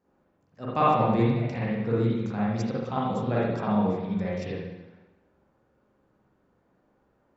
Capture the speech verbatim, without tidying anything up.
Apart from being academically inclined, Mister Pang also liked to come up with invention.